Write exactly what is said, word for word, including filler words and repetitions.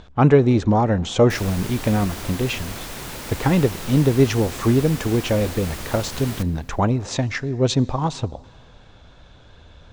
Under these modern social and economic conditions, the kind of individual freedom to which I had been accustomed in the twentieth century was impossible.